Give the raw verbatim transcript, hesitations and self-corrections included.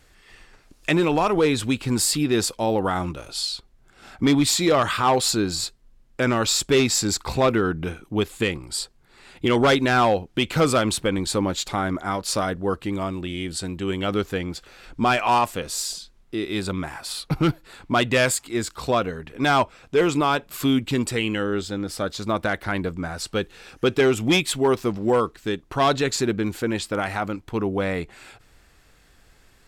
And in a lot of ways, we can see this all around us. I mean, we see our houses and our spaces cluttered with things. You know, right now, because I'm spending so much time outside working on leaves and doing other things, my office is a mess. My desk is cluttered. Now, there's not food containers and the such. It's not that kind of mess. But but there's weeks worth of work, that projects that have been finished that I haven't put away.